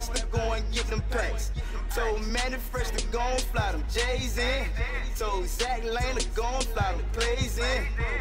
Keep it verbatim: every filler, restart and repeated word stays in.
to go and get them packs. Told Manny Fresh to go and fly them J's in. Told Zach Lane to go and fly them plays in.